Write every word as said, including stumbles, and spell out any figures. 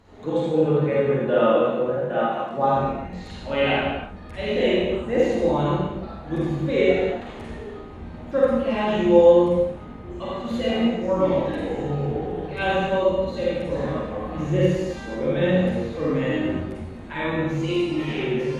goes over again with the, the aquatic. Oh yeah. I think this one would fit from casual up to semi-formal. Casual to semi-formal. Is this for women? Is this for men? I would safely say this is